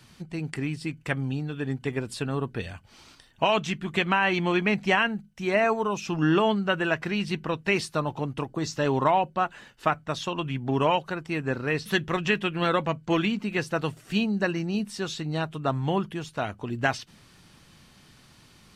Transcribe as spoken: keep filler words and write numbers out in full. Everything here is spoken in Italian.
in crisi il cammino dell'integrazione europea. Oggi più che mai i movimenti anti-euro sull'onda della crisi protestano contro questa Europa fatta solo di burocrati e del resto. Il progetto di un'Europa politica è stato fin dall'inizio segnato da molti ostacoli, da